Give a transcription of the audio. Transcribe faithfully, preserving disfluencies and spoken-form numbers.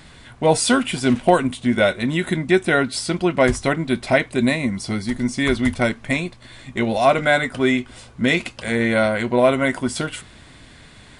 Well, search is important to do that, and you can get there simply by starting to type the name. So as you can see, as we type paint, it will automatically make a, uh, it will automatically search.